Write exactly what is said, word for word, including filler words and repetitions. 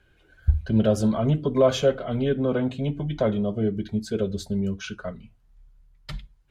"Tym razem ani Podlasiak, ani Jednoręki nie powitali nowej obietnicy radosnymi okrzykami."